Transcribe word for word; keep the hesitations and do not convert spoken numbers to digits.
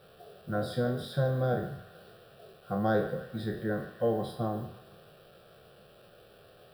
Nació en Saint Mary, Jamaica, y se crió en August Town.